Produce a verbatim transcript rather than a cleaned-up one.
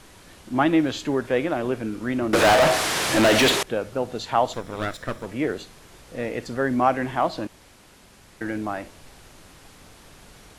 My name is Stuart Fagan. I live in Reno, Nevada, and I just uh, built this house over the last couple of years. It's a very modern house, and in my